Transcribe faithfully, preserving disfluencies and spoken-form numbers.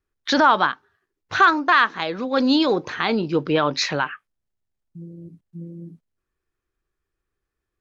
知道吧？胖大海，如果你有痰，你就不要吃了。嗯嗯。